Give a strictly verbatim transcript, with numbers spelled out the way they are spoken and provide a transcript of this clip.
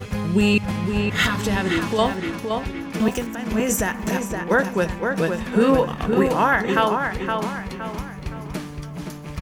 we we have to have it equal. We can find ways that, that, that work with work with who we are, how how how